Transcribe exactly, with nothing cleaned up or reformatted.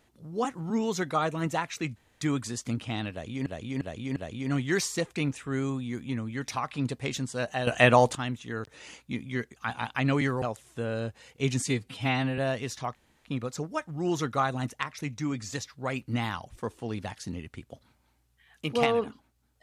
what rules or guidelines actually do exist in Canada? You know, you know, you know, you know, you're sifting through. You, you know, you're talking to patients at, at, at all times. You're, you, you're. I, I know your Health uh, Agency of Canada is talking about. So, what rules or guidelines actually do exist right now for fully vaccinated people in well, Canada?